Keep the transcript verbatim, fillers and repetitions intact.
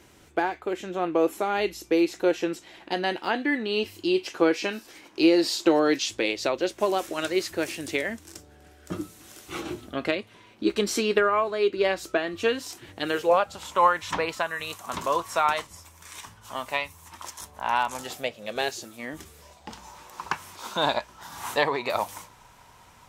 back cushions on both sides, base cushions, and then underneath each cushion is storage space. I'll just pull up one of these cushions here. Okay, you can see they're all A B S benches, and there's lots of storage space underneath on both sides. Okay, um, I'm just making a mess in here. There we go.